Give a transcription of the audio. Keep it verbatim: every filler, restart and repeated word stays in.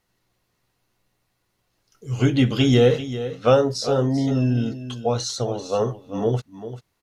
Rue des Briais, vingt-cinq mille trois cent vingt Montfermeil